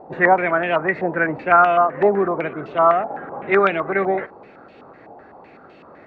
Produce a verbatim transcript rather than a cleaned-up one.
llegar de manera descentralizada, desburocratizada, y bueno, creo que